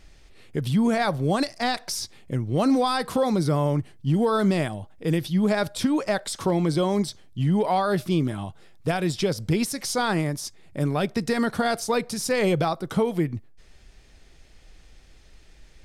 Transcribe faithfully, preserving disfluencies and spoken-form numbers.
If you have one X and one Y chromosome, you are a male. And if you have two X chromosomes, you are a female. That is just basic science. And like the Democrats like to say about the COVID